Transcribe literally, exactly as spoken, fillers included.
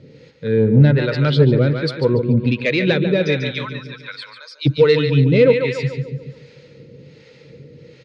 eh, una de las más relevantes por lo que implicaría en la vida de millones de personas y por el dinero que se